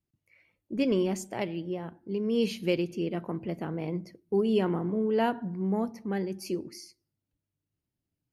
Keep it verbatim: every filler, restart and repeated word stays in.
Din hija stqarrija li mhijiex veritiera kompletament u hija magħmula b'mod malizzjuż.